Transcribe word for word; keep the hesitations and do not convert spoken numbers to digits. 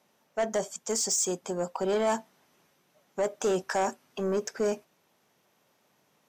badafite sosiyete bakorera bateka imitwe